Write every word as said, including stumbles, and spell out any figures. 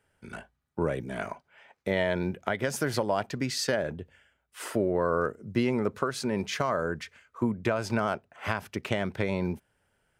right now. And I guess there's a lot to be said for being the person in charge who does not have to campaign